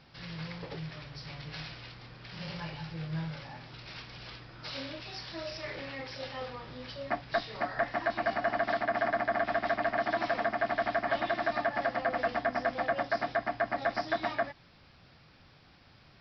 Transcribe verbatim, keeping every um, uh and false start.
They might help you remember that. Can you just play certain words if I want you to? Sure. How'd you do that? I can. I have a number of variations of every key. Let's see that.